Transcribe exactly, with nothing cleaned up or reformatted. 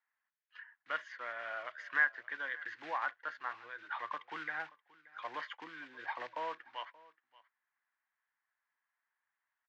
بس فسمعت كده في أسبوع قعدت أسمع الحلقات كلها، خلّصت كل الحلقات بأف